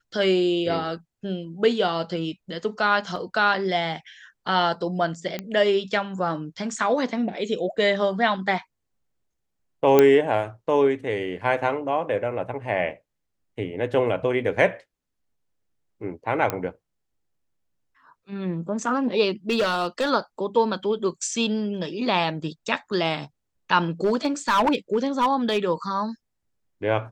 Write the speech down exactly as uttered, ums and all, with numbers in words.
Thì Ừ. ờ, ừm, bây giờ thì để tôi coi thử coi là ờ, tụi mình sẽ đi trong vòng tháng sáu hay tháng bảy thì ok hơn phải không ta? Tôi á hả, tôi thì hai tháng đó đều đang là tháng hè, thì nói chung là tôi đi được hết. Ừ, tháng nào cũng được. Ừ, tháng sáu tháng bảy vậy bây giờ cái lịch của tôi mà tôi được xin nghỉ làm thì chắc là tầm cuối tháng sáu vậy cuối tháng sáu ông đi được không? Được,